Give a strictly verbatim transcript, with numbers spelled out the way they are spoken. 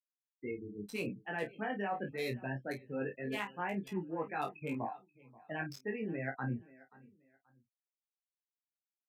daily routine. And I planned out the day as best I could, and yeah. the time to work out came up. And I'm sitting there, I'm